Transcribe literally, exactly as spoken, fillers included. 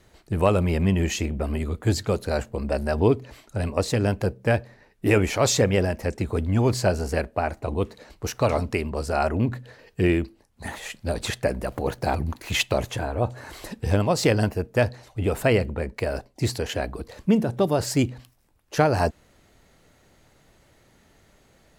valamilyen minőségben mondjuk a közigazgatásban benne volt, hanem azt jelentette, és azt sem jelenthetik, hogy nyolcszázezer párttagot most karanténba zárunk, ne Isten deportálunk kis Tarcsára, hanem azt jelentette, hogy a fejekben kell tisztaságot. Mind a tavaszi család